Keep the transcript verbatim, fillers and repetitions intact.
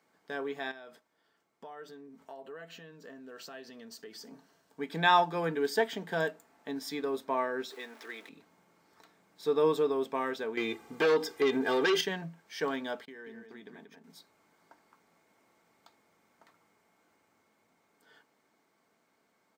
that we have bars in all directions and their sizing and spacing. We can now go into a section cut and see those bars in three D. So those are those bars that we built in elevation, showing up here in three dimensions.